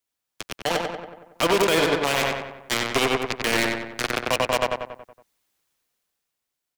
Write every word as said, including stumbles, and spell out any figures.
I would say that